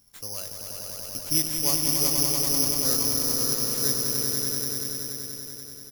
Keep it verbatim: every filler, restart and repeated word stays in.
So like, you can't swap them up.